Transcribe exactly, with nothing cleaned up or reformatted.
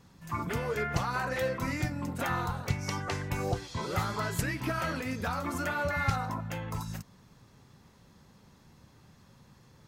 Nu je pare pintas, la mazika li dam zrala.